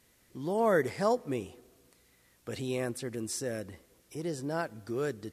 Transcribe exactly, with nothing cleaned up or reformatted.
"Lord, help me." But he answered and said, "It is not good to